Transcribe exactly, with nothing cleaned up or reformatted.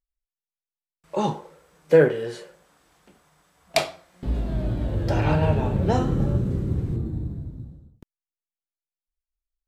Oh, there it is. Da-da-da-da-da.